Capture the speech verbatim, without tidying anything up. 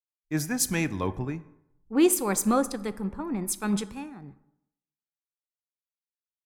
Is this made locally? We source most of the components from Japan.